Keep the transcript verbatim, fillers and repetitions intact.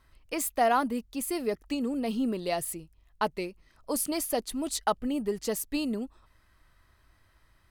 ਇਸ ਤਰ੍ਹਾਂ ਦੇ ਕਿਸੇ ਵਿਅਕਤੀ ਨੂੰ ਨਹੀਂ ਮਿਲਿਆ ਸੀ ਅਤੇ ਉਸਨੇ ਸੱਚਮੁੱਚ ਆਪਣੀ ਦਿਲਚਸਪੀ ਨੂੰ